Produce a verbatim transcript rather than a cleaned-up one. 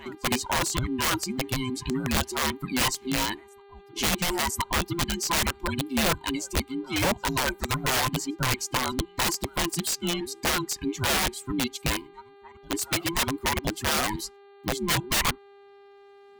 is also announcing the games in real time for E S P N. J J has the ultimate insider point of view and is taking you along for the ride as he breaks down the best defensive schemes, dunks, and drives from each game. And speaking of incredible drives, there's no better